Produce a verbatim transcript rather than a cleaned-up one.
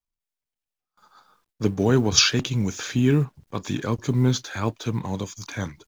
The boy was shaking with fear, but the alchemist helped him out of the tent.